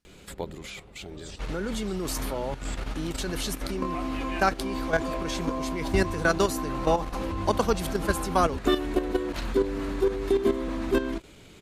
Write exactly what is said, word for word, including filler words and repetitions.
w podróż wszędzie? No ludzi mnóstwo i przede wszystkim takich, o jakich prosimy, uśmiechniętych, radosnych, bo o to chodzi w tym festiwalu.